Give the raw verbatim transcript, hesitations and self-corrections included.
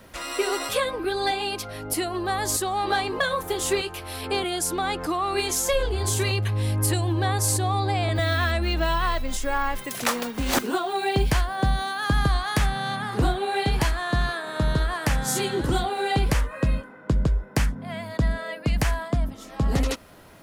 You can relate to my soul, my mouth and shriek. It is my core resilient stream to my soul, and I revive and strive to feel the glory. Ah, glory. Ah, sing glory.